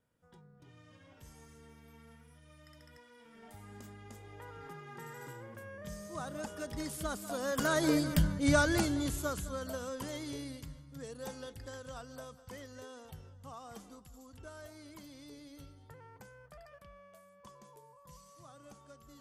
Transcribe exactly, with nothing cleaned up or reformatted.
වරකදි සසලයි යලි නිසසල වෙයි වෙරළට රළ පෙළ ආදු පුදයි වරකදි